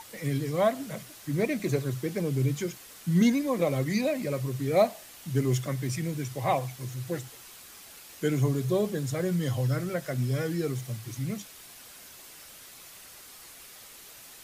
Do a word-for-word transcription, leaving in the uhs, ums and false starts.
elevar, primero en que se respeten los derechos mínimos a la vida y a la propiedad de los campesinos despojados, por supuesto, pero sobre todo pensar en mejorar la calidad de vida de los campesinos